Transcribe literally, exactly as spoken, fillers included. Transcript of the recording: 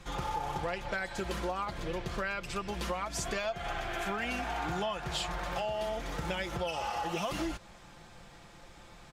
Going right back to the block. Little crab dribble, drop step, free lunch all night long. Are you hungry?